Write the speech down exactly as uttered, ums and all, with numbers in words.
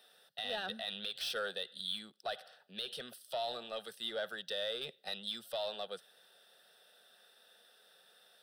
and yeah. and make sure that you, like, make him fall in love with you every day, and you fall in love with